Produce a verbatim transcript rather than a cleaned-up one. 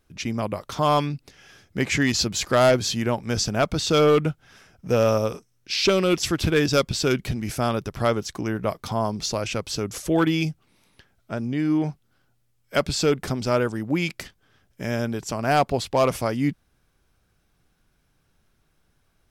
gmail dot com. Make sure you subscribe so you don't miss an episode. The show notes for today's episode can be found at the private school leader dot com slash episode forty. A new episode comes out every week, and it's on Apple, Spotify, YouTube.